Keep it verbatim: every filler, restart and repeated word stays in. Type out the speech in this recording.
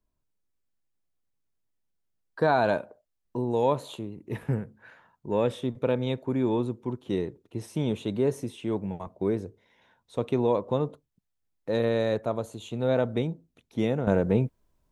Cara, Lost, Lost pra mim é curioso por quê? Porque sim, eu cheguei a assistir alguma coisa, só que lo- quando é, tava assistindo eu era bem pequeno, era bem